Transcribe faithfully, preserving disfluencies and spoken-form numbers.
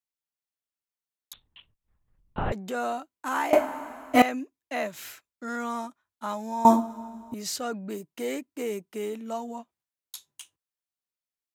Àjọ I M F ran àwọn ìsọ̀gbè kéékèèké lọ́wọ́